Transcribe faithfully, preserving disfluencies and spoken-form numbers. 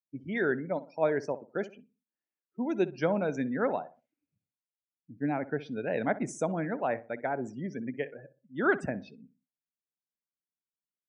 here and you don't call yourself a Christian, who are the Jonahs in your life? If you're not a Christian today, there might be someone in your life that God is using to get your attention.